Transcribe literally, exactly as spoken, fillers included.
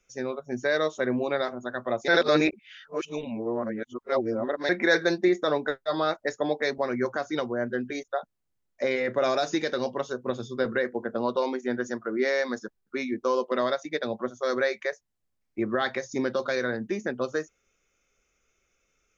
siendo sincero, ser inmune a las resacas para siempre. Tony, oye, muy bueno, yo creo que me quería el dentista, nunca más, es como que, bueno, yo casi no voy al dentista, eh, pero ahora sí que tengo procesos proceso de break, porque tengo todos mis dientes siempre bien, me cepillo y todo, pero ahora sí que tengo proceso de breaks y brackets, sí me toca ir al dentista, entonces,